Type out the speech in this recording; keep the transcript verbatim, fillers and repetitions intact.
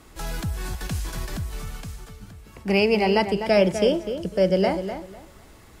Gravy நல்லா திக்காயிடுச்சு. இப்போ இதில்